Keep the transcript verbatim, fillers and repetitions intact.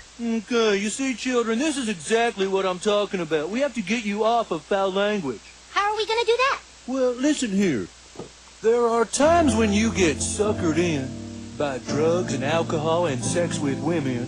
Okay, you see, children, this is exactly what I'm talking about. We have to get you off of foul language. How are we gonna do that? Well, listen here. There are times when you get suckered in by drugs and alcohol and sex with women.